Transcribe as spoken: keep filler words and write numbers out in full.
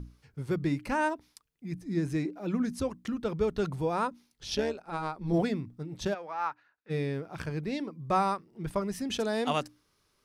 ובעיקר זה עלול ליצור תלות הרבה יותר גבוהה של המורים, אנשי ההוראה החרדים, במפרנסים שלהם. אבל